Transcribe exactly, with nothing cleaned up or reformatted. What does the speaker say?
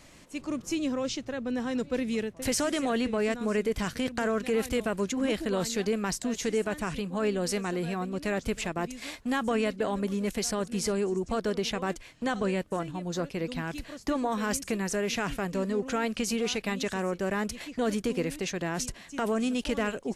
فساد مالی باید مورد تحقیق قرار گرفته و وجوه اختلاس شده مسدود شده و تحریم‌های لازم علیه آن مترتب شود. نباید به عاملین فساد ویزای اروپا داده شود، نباید با آنها مذاکره کرد. دو ماه است که نظر شهروندان اوکراین که زیر شکنجه قرار دارند نادیده گرفته شده است. قوانینی که در